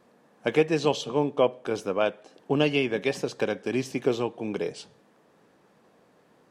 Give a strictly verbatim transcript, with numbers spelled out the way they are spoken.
Aquest és el segon cop que es debat una llei d'aquestes característiques al Congrés.